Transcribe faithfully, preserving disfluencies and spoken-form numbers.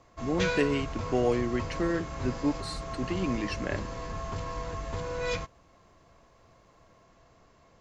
One day the boy returned the books to the Englishman.